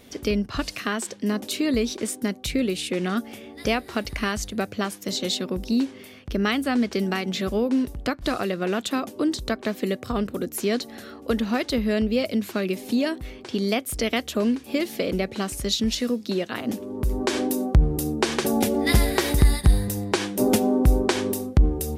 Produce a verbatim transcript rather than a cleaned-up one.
Den Podcast Natürlich ist natürlich schöner, der Podcast über plastische Chirurgie, gemeinsam mit den beiden Chirurgen Doktor Oliver Lotter und Doktor Philipp Braun produziert. Und heute hören wir in Folge vier die letzte Rettung, Hilfe in der plastischen Chirurgie rein.